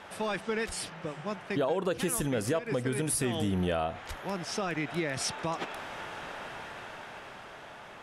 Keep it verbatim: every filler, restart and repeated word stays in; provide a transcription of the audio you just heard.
Ya orada kesilmez. Yapma gözünü sevdiğim ya.